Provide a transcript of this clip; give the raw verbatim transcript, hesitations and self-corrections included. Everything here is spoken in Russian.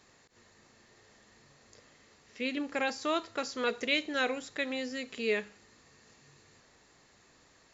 фильм красотка смотреть на русском языке